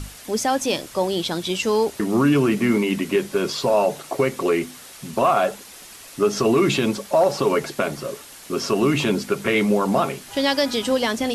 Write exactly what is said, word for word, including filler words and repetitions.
福消减供应商支出。We really do need to get this solved quickly, but the solution's also expensive. The solution's to pay more money. 专家更指出，两千零